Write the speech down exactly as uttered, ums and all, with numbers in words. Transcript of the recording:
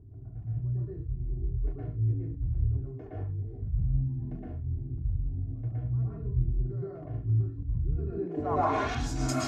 Why do these girls look good inside?